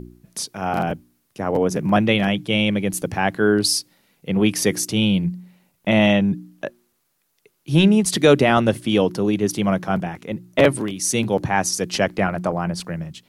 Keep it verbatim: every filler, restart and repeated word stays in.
uh, God, what was it? Monday night game against the Packers in week sixteen. And he needs to go down the field to lead his team on a comeback. And every single pass is a check down at the line of scrimmage.